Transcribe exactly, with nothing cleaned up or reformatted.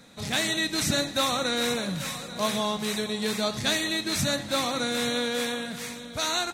خیلی دوست داره آقا، میدونی یه داد خیلی دوست داره.